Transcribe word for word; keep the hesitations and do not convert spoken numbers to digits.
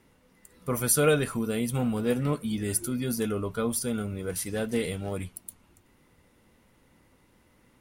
Profesora de Judaísmo Moderno y de Estudios del Holocausto en la Universidad de Emory.